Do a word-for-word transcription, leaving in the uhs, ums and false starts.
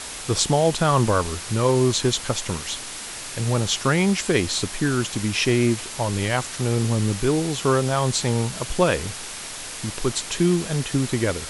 The small-town barber knows his customers, and when a strange face appears to be shaved on the afternoon when the bills are announcing a play, he puts two and two together.